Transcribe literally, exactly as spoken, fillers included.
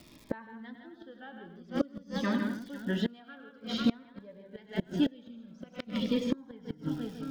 Par une inconcevable disposition, le général autrichien y avait placé six régiments sacrifiés sans raison.